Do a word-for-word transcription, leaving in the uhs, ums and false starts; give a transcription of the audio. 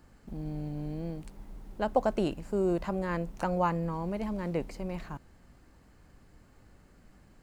อืมแล้วปกติคือทำงานกลางวันเนาะไม่ได้ทำงานดึกใช่ไหมคะ